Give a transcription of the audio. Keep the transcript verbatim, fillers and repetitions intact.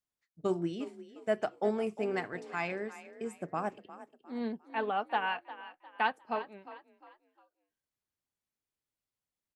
belief that the only thing that retires is the body. Mm, I love that. That's potent.